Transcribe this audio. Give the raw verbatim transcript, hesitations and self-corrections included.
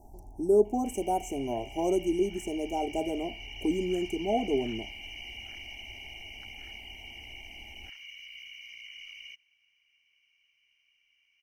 Léopold Sédar Senghor horoji leydi Sénégal gadano ko yimyanke mawɗo wonno.